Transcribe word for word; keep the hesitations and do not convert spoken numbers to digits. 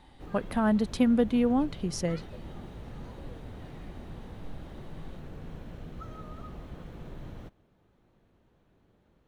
"What kind of timber do you want?" he said.